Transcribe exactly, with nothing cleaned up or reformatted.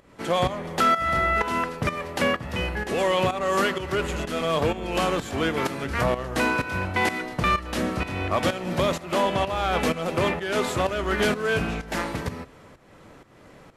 Tar wore a lot of wrinkled breeches and a whole lot of slaving in the car. I've been busted all my life and I don't guess I'll ever get rich.